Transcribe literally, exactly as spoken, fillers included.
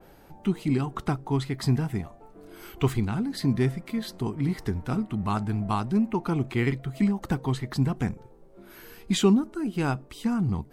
του χίλια οκτακόσια εξήντα δύο. Το φινάλε συντέθηκε στο Λίχτενταλ του Μπάντεν-Μπάντεν το καλοκαίρι του χίλια οκτακόσια εξήντα πέντε. Η σονάτα για πιάνο